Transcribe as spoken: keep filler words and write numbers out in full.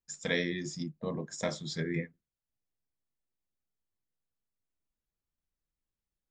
estrés y todo lo que está sucediendo.